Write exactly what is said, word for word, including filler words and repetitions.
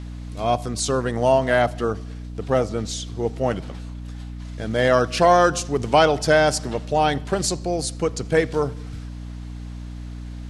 often serving long after the presidents who appointed them. And they are charged with the vital task of applying principles put to paper